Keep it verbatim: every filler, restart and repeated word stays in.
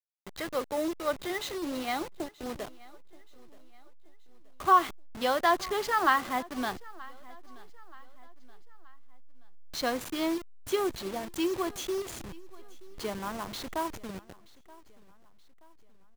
这个工作真是黏糊糊的。快游到车上来，孩子们！首先就只要经过清洗，卷毛老师告诉你，